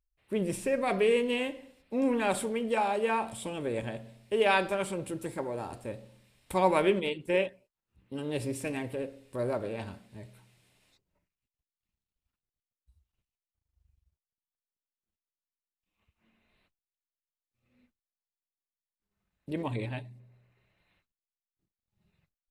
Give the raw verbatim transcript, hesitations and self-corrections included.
Quindi se va bene, una su migliaia sono vere e le altre sono tutte cavolate. Probabilmente non esiste neanche quella vera, ecco. Di morire.